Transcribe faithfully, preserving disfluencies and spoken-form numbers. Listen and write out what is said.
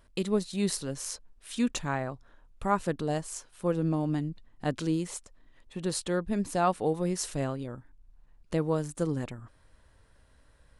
It was useless, futile, profitless, for the moment, at least, to disturb himself over his failure. There was the letter.